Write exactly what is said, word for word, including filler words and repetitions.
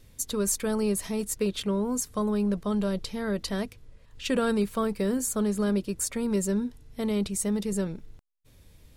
to Australia's hate speech laws following the Bondi terror attack should only focus on Islamic extremism and anti-Semitism.